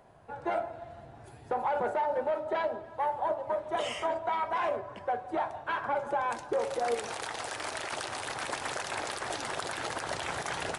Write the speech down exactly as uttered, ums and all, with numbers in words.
សូមឲ្យប្រសងនិមន្តចេញបងប្អូននិមន្តចេញសូមតដៃទៅជាអហិង្សាជោគជ័យ